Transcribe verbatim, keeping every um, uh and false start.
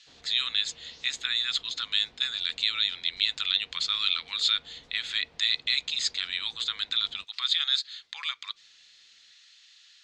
extraídas justamente de la quiebra y hundimiento el año pasado de la bolsa F T X, que avivó justamente las preocupaciones por la protección